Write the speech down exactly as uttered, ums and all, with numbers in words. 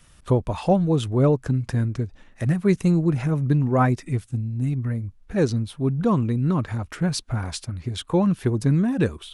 For Pahom was well contented, and everything would have been right if the neighboring peasants would only not have trespassed on his cornfields and meadows.